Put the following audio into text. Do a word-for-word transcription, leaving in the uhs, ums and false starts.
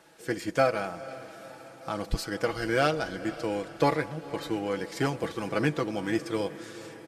Felicitar a, a nuestro secretario general, al Víctor Torres, ¿no?, por su elección, por su nombramiento como ministro